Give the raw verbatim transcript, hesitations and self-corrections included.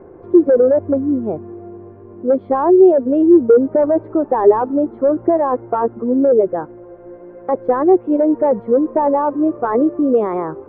की जरूरत नहीं है। विशाल ने अगले ही दिन कवच को तालाब में छोड़कर आसपास घूमने लगा। अचानक हिरण का झुंड तालाब में पानी पीने आया।